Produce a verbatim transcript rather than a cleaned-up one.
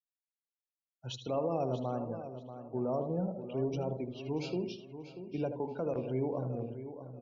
Es troba a Alemanya, Polònia, rius àrtics russos i la conca del riu Amur.